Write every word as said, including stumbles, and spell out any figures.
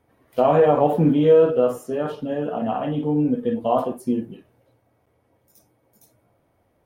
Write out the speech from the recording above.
Daher hoffen wir, dass sehr schnell eine Einigung mit dem Rat erzielt wird.